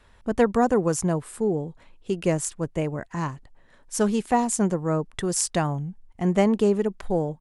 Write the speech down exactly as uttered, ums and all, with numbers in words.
But their brother was no fool. He guessed what they were at. So he fastened the rope to a stone, and then gave it a pull,